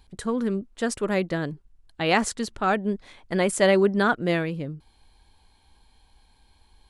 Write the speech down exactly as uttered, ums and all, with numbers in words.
I told him just what I'd done. I asked his pardon, and I said I would not marry him.